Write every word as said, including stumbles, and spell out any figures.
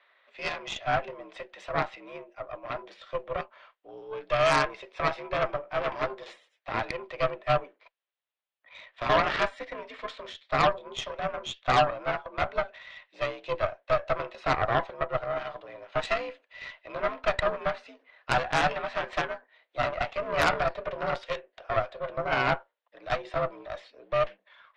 فيها مش اقل من ست سبع سنين ابقى مهندس خبره، وده يعني ست سبع سنين ده لما ابقى انا مهندس اتعلمت جامد قوي. فهو انا حسيت ان دي فرصه مش تتعوض، ان الشغلانه مش تتعوض ان انا اخد مبلغ زي كده تمن تسع اضعاف المبلغ اللي انا هاخده هنا. فشايف ان انا ممكن اكون نفسي على الاقل مثلا سنه، يعني اكني يا عم اعتبر ان انا سقطت او اعتبر ان انا قعدت لاي سبب من الاسباب